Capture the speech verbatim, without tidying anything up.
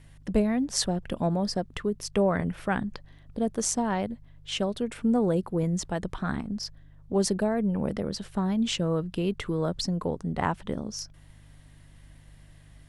The Baron swept almost up to its door in front, but at the side, sheltered from the lake winds by the pines, was a garden where there was a fine show of gay tulips and golden daffodils.